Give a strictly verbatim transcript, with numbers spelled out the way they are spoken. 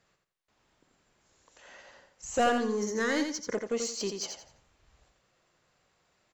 Сами не знаете, пропустите!